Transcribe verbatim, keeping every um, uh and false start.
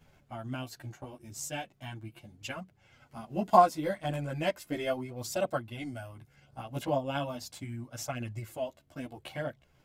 Our mouse control is set and we can jump. Uh, we'll pause here, and in the next video we will set up our game mode, uh, which will allow us to assign a default playable character.